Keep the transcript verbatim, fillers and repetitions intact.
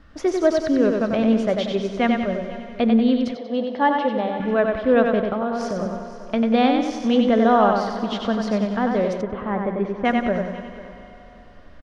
Moses was pure from any such distemper, and lived with countrymen who were pure of it also, and thence made the laws which concerned others that had the distemper.